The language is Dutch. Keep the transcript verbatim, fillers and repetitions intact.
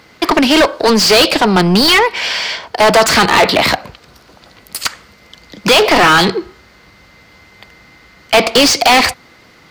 op een hele onzekere manier uh, dat gaan uitleggen. Denk eraan, het is echt